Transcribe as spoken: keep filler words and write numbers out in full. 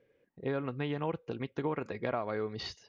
Ei olnud meie noortel mitte kordagi äravajumist.